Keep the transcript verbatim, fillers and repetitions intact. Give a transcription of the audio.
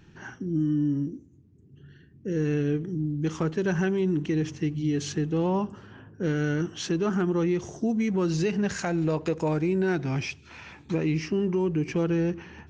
به خاطر همین گرفتگی صدا صدا همراهی خوبی با ذهن خلاق قاری نداشت و ایشون رو دچار